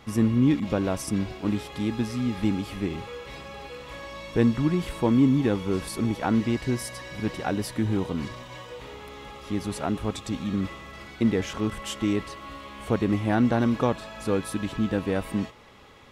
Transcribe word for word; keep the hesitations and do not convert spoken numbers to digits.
Sie sind mir überlassen, und ich gebe sie, wem ich will. Wenn du dich vor mir niederwirfst und mich anbetest, wird dir alles gehören. Jesus antwortete ihm, in der Schrift steht, vor dem Herrn deinem Gott sollst du dich niederwerfen